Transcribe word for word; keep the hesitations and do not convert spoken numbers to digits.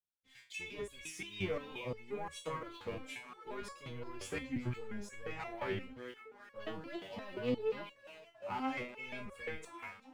She is the C E O of Your Startup Coach, Lois King-Lois. Thank you for joining us today. How are you? I am fantastic.